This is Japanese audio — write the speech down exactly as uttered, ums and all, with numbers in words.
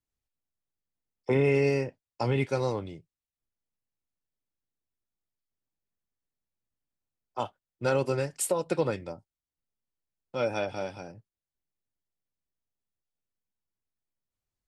ええ、アメリカなのに。あ、なるほどね。伝わってこないんだ。はいはいはいはい。